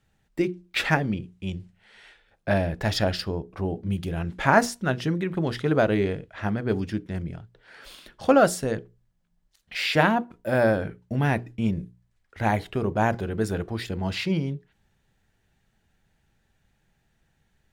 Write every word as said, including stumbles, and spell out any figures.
کمی این تشعشع رو میگیرن، پس نتیجه میگیریم که مشکلی برای همه به وجود نمیاد. خلاصه شب اومد این راکتور رو برداره بذاره پشت ماشین.